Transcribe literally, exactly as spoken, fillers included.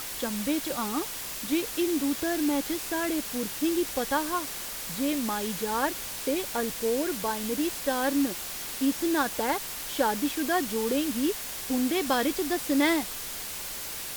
चंभे च आं जे हिंदू धर्मै च साढ़े पुरखें गी पता हा जे माइजार ते अल्कोर बाइनरी स्टार न, इस नातै शादीशुदा जोड़ें गी उं'दे बारे च दस्सना ऐ।